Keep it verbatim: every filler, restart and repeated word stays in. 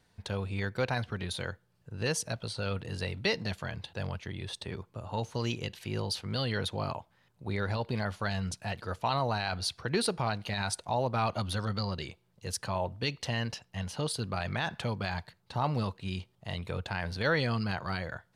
Toe here, Good Times producer. This episode is a bit different than what you're used to, but hopefully it feels familiar as well. We are helping our friends at Grafana Labs produce a podcast all about observability. It's called Big Tent, and it's hosted by Matt Toback, Tom Wilkie, and Go Times' very own Matt Ryer.